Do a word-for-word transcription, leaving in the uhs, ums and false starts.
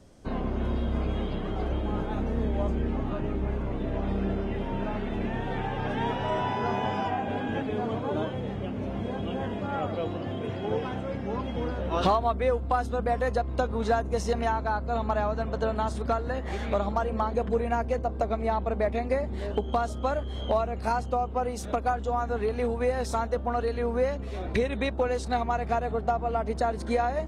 हम अभी उपवास पर बैठे जब तक गुजरात के सीएम यहाँ आकर हमारे आवेदन पत्र ना स्वीकार ले और हमारी मांगे पूरी ना के तब तक हम यहाँ पर बैठेंगे उपवास पर। और खास तौर पर इस प्रकार जो वहाँ रैली हुई है, शांतिपूर्ण रैली हुई है, फिर भी पुलिस ने हमारे कार्यकर्ता पर लाठीचार्ज किया है।